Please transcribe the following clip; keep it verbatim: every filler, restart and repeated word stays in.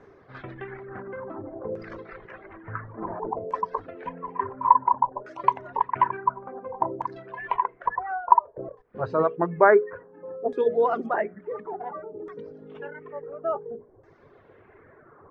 Masarap mag-bike. Masubo ang bike.